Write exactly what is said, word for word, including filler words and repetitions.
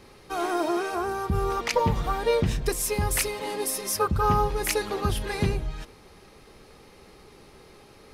T'es si insigne, mais si soit corps, mais c'est qu'on mange plus.